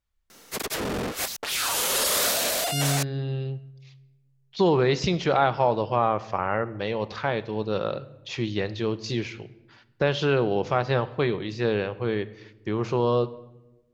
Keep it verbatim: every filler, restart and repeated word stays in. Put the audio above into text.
嗯，作为兴趣爱好的话，反而没有太多的去研究技术，但是我发现会有一些人会，比如说